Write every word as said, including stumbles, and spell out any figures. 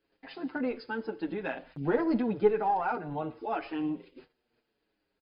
Actually pretty expensive to do that. Rarely do we get it all out in one flush, and